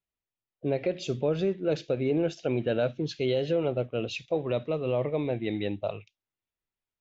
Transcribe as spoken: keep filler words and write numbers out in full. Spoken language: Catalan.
En aquest supòsit, l'expedient no es tramitarà fins que hi haja una declaració favorable de l'òrgan mediambiental.